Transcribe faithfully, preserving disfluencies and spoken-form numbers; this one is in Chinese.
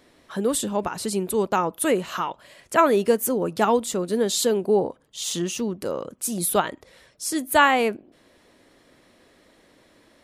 很多时候把事情做到最好，这样的一个自我要求真的胜过时数的计算，是在